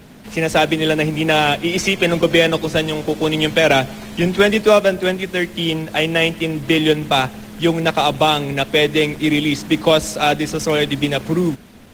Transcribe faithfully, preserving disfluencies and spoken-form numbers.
Sinasabi nila na hindi na iisipin ng gobyerno kung saan yung kukunin yung pera. Yung twenty twelve and twenty thirteen ay nineteen billion pa yung nakaabang na pwedeng i-release because uh, this has already been approved.